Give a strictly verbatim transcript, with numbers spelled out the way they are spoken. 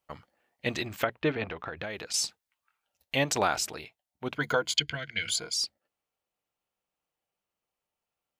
and infective endocarditis. And lastly, with regards to prognosis,